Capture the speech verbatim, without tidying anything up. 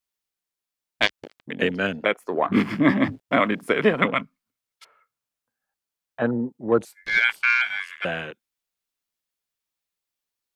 We need, Amen. That's the one. I don't need to say the other one. And what's that